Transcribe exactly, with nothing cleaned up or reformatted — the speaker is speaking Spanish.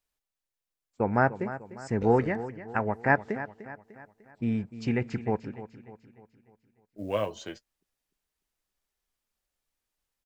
tomate, cebolla, aguacate y chile chipotle. Wow, se